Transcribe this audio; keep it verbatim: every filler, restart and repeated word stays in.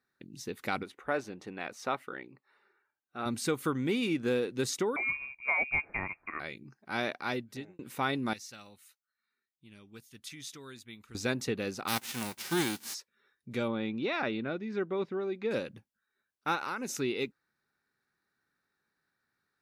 if God was present in that suffering. Um, so for me, the, the story, I, I didn't find myself, you know, with the two stories being presented as optional truths going, yeah, you know, these are both really good. Uh, honestly, it